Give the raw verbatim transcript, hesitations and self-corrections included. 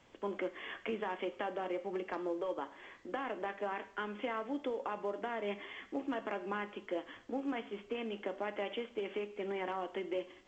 spun că criza a afectat doar Republica Moldova, dar dacă ar, am fi avut o abordare mult mai pragmatică, mult mai sistemică, poate aceste efecte nu erau atât de